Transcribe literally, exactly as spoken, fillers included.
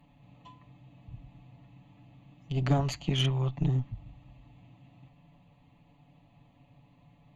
гигантские животные.